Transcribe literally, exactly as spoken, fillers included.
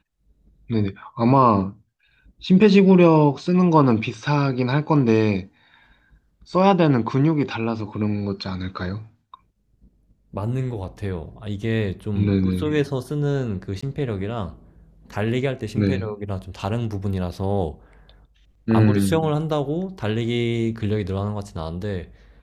네네. 아마 심폐지구력 쓰는 거는 비슷하긴 할 건데, 써야 되는 근육이 달라서 그런 거지 않을까요? 맞는 것 같아요. 아, 이게 좀 네네. 물속에서 쓰는 그 심폐력이랑 달리기 할 때 네. 심폐력이랑 좀 다른 부분이라서 아무리 수영을 음, 한다고 달리기 근력이 늘어나는 것 같진 않은데